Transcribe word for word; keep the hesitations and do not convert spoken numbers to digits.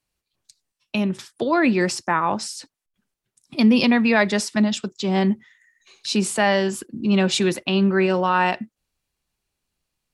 And for your spouse, in the interview I just finished with Jen, she says, you know, she was angry a lot.